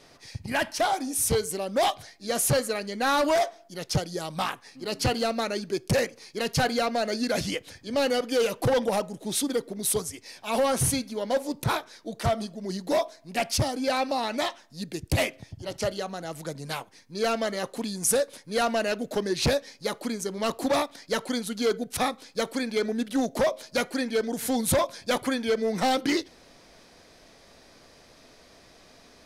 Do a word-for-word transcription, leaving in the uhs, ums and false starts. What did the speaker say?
iracyari isezerano yasezeranye nawe, iracyari yamana, iracyari yamana y'Ibeteli, iracyari yamana yirahiye. Imana yabwiye Yakobo ngo haguruka usubire ku musozi aho wasigiwe amavuta ukamiga umuhigo, ndacyari yamana y'Ibeteli, iracyari yamana yavuganye nawe. Ni yamana yakurinze, ni yamana yagukomeje, yakurinze mu makuba, yakurinze ugiye gupfa, yakurindiye mu mibyuko, yakurindiye mu rufunzo, yakurindiye mu nkambi.